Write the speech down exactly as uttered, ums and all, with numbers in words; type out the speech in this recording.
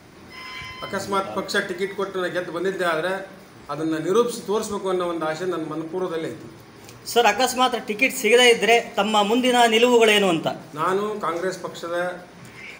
ಅಕಸ್ಮಾತ್ ಪಕ್ಷ ಟಿಕೆಟ್ ಕೊಟ್ಟು ಗೆದ್ದು ಬಂದಿದ್ದೆ ಆದರೆ ಅದನ್ನು ನಿರೂಪಿಸಿ ತೋರಿಸಬೇಕು ಅನ್ನೋ ಒಂದು ಆಸೆ ನನ್ನ ಮನಪೂರ್ವದಲ್ಲಿ ಐತಿ. ಸರ್, ಅಕಸ್ಮಾತ್ ಟಿಕೆಟ್ ಸಿಗದೇ ಇದ್ದರೆ ತಮ್ಮ ಮುಂದಿನ ನಿಲುವುಗಳೇನು ಅಂತ? ನಾನು ಕಾಂಗ್ರೆಸ್ ಪಕ್ಷದ